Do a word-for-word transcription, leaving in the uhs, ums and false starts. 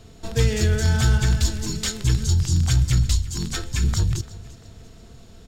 their eyes.